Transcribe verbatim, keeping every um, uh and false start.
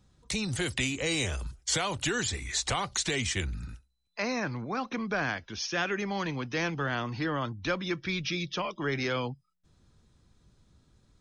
fourteen fifty A M, South Jersey's talk station. And welcome back to Saturday Morning with Dan Brown here on W P G Talk Radio.